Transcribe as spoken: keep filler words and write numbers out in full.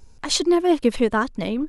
I should never give her that name.